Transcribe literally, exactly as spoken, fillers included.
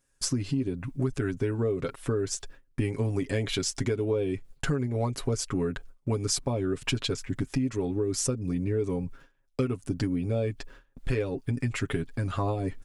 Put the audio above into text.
heated, withered they rode at first, being only anxious to get away, turning once westward, when the spire of Chichester Cathedral rose suddenly near them, out of the dewy night, pale and intricate and high.